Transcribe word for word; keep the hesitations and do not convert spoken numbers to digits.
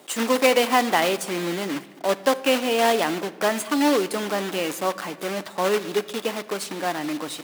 중국에 대한 나의 질문은 어떻게 해야 양국 간 상호 의존 관계에서 갈등을 덜 일으키게 할 것인가라는 것이다.